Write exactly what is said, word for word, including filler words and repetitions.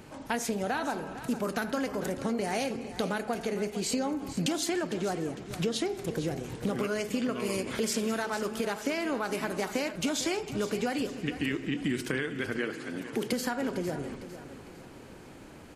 al señor Ábalos y por tanto le corresponde a él tomar cualquier decisión. Yo sé lo que yo haría, yo sé lo que yo haría. No puedo decir lo que el señor Ábalos quiere hacer o va a dejar de hacer. Yo sé lo que yo haría. ¿Y, y, y usted dejaría el escaño? Usted sabe lo que yo haría.